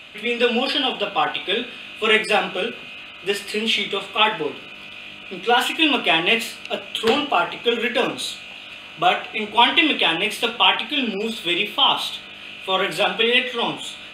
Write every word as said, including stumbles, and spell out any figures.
between the motion of the particle, for example, this thin sheet of cardboard. In classical mechanics, a thrown particle returns. But in quantum mechanics, the particle moves very fast. For example, electrons.